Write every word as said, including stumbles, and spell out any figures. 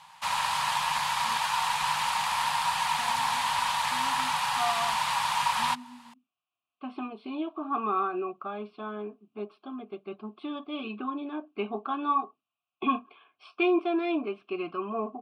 私も新横浜の会社で勤めてて、途中で異動になって他の支店じゃないんですけれども、